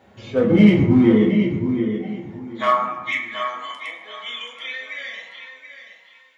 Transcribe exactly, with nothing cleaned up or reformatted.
शहीद हुए हुए क्या उनकी